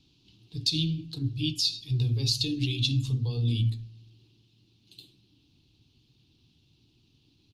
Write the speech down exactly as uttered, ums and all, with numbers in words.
The team competes in the Western Region Football League.